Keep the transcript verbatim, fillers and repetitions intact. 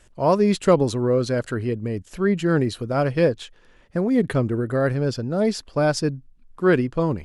All these troubles arose after he had made three journeys without a hitch, and we had come to regard him as a nice, placid, gritty pony.